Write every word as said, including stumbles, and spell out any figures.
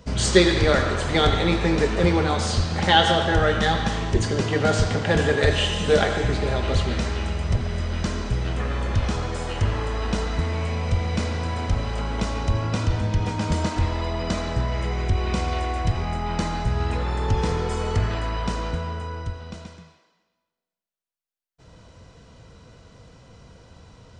state of the art. It's beyond anything that anyone else has out there right now. It's going to give us a competitive edge that I think is going to help us win.